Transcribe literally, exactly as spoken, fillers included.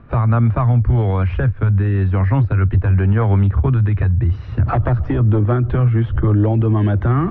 Farnam Farampour, chef des urgences à l'hôpital de Niort, au micro de D quatre B. À partir de vingt heures jusqu'au lendemain matin,